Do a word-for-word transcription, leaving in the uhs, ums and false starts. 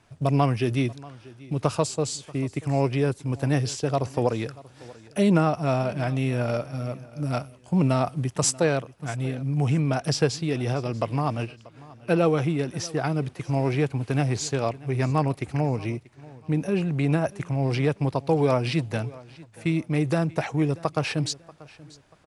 برنامج جديد متخصص في تكنولوجيات متناهية الصغر الثورية، أين يعني قمنا بتسطير يعني مهمة أساسية لهذا البرنامج، ألا وهي الاستعانة بالتكنولوجيات متناهية الصغر وهي النانو تكنولوجي من أجل بناء تكنولوجيات متطورة جدا في ميدان تحويل الطاقة الشمسية.